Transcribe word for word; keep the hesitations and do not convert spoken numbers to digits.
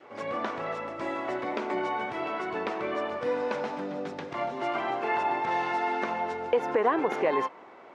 Esperamos que al